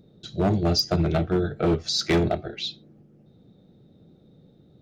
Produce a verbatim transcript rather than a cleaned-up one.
one less than the number of scale numbers.